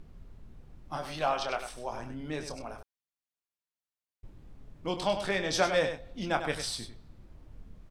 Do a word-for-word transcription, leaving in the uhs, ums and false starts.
Un village à la fois, une maison à la fois. Notre entrée n'est jamais inaperçue.